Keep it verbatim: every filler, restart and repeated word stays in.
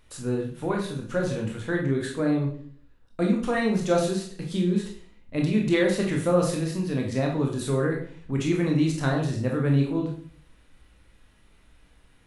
So the voice of the president was heard to exclaim, "Are you playing with justice, accused? And do you dare set your fellow citizens an example of disorder, which even in these times has never been equaled?"